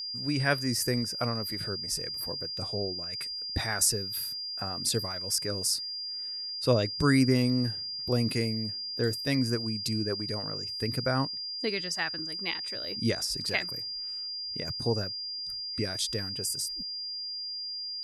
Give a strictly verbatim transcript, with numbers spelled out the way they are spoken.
we have these things. I don't know if you've heard me say it before, but the whole like passive um, survival skills. So like breathing, blinking, there are things that we do that we don't really think about. Like it just happens like naturally. Yes, exactly. Okay. Yeah, pull that biatch down just as